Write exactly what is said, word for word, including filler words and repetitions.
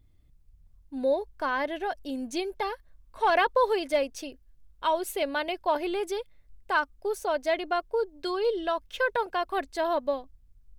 ମୋ କାର୍‌ର ଇଞ୍ଜିନ୍‌ଟା ଖରାପ ହୋଇଯାଇଛି, ଆଉ ସେମାନେ କହିଲେ ଯେ ତା'କୁ ସଜାଡ଼ିବାକୁ ଦୁଇ ଲକ୍ଷ ଟଙ୍କା ଖର୍ଚ୍ଚ ହବ ।